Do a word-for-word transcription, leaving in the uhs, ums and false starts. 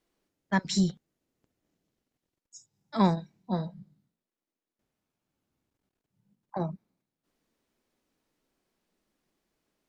난 B. 어, 어, 어.